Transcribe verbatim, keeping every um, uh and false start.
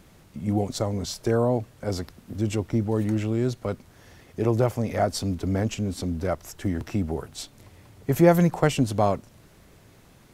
You won't sound as sterile as a digital keyboard usually is, but it'll definitely add some dimension and some depth to your keyboards. If you have any questions about